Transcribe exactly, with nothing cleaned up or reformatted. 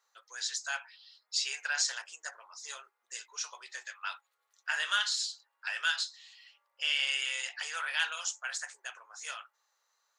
no puedes estar si entras en la quinta promoción del curso Conviértete en Mago. Además, además eh, hay dos regalos para esta quinta promoción.